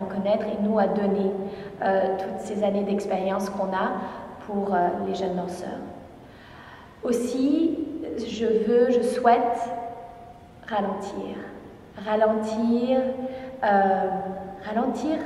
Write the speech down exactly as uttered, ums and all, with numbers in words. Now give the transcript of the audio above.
connaître et nous à donner euh, toutes ces années d'expérience qu'on a pour euh, les jeunes danseurs. Aussi, je veux, je souhaite ralentir, ralentir, euh, ralentir